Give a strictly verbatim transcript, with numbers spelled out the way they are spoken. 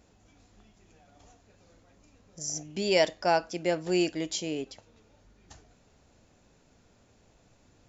сбер как тебя выключить